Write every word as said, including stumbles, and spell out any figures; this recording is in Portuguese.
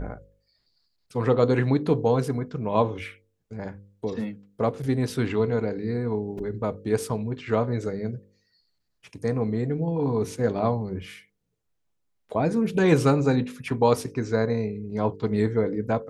São jogadores muito bons e muito novos, né? Pô, o Sim. próprio Vinícius Júnior ali, o Mbappé são muito jovens ainda. Acho que tem no mínimo, sei lá, uns quase uns dez anos ali de futebol, se quiserem em alto nível ali, dá